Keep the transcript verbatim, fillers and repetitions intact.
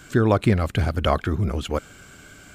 if you're lucky enough to have a doctor who knows what